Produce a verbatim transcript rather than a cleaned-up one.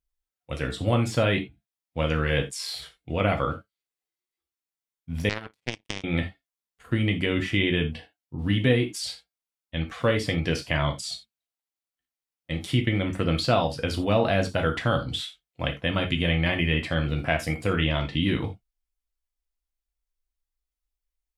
whether it's one site, whether it's whatever, they're taking pre-negotiated rebates and pricing discounts and keeping them for themselves, as well as better terms. Like, they might be getting ninety-day terms and passing thirty on to you.